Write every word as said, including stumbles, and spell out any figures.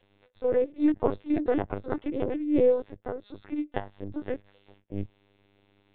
sobre el cien por ciento de las personas que vieron el video están suscritas. Entonces, eh,